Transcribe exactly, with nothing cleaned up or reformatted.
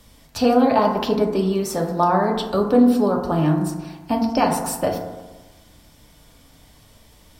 Taylor advocated the use of large, open floor plans and desks that